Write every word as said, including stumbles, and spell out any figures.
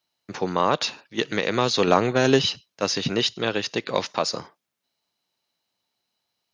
Im Tempomat wird mir immer so langweilig, dass ich nicht mehr richtig aufpasse.